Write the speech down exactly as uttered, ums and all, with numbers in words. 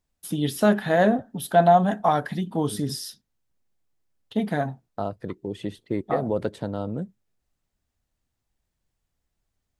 शीर्षक है, उसका नाम है आखिरी हम्म, कोशिश। ठीक है। आखिरी कोशिश, ठीक है, आ, बहुत अच्छा नाम है।